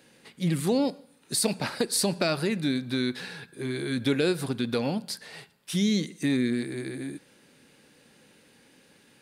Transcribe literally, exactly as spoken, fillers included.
ils vont s'emparer de, de, euh, de l'œuvre de Dante qui... Euh,